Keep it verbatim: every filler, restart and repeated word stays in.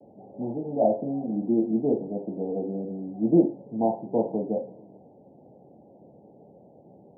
నిజంగా I think ఇదే ఇదే ఒకటి జరగదు. ఇది మా సూపర్ ప్రాజెక్ట్.